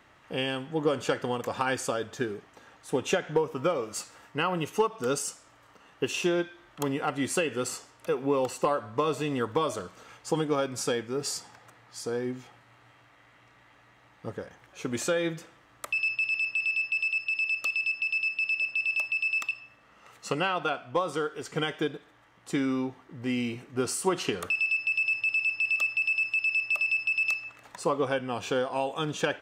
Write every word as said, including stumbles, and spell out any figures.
And we'll go ahead and check the one at the high side too. So we'll check both of those. Now when you flip this, it should, when you after you save this, it will start buzzing your buzzer. So let me go ahead and save this. Save. Okay, should be saved. So now that buzzer is connected to the this switch here. So I'll go ahead and I'll show you. I'll uncheck